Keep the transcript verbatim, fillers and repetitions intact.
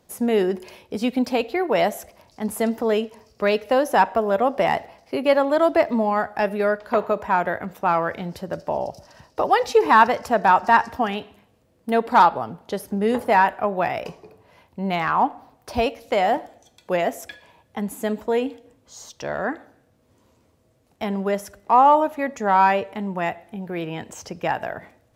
smooth is you can take your whisk and simply break those up a little bit so you get a little bit more of your cocoa powder and flour into the bowl. But once you have it to about that point, no problem, just move that away. Now take the whisk and simply stir and whisk all of your dry and wet ingredients together.